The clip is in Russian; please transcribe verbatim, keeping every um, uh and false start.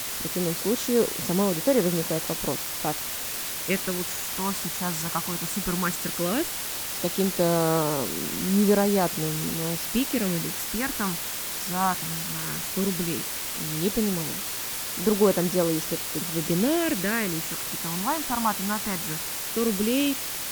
В противном случае у самой аудитории возникает вопрос, как? Это вот что сейчас за какой-то супермастер-класс с каким-то невероятным спикером или экспертом за, там, не знаю, сто рублей. Не понимаю. Другое там дело, если это вебинар, да, или еще какие-то онлайн-форматы, но опять же, сто рублей